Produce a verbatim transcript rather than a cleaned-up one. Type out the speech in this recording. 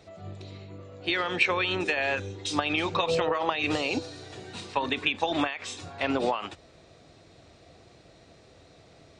Here I'm showing the, my new custom ROM I made for the People Max M one.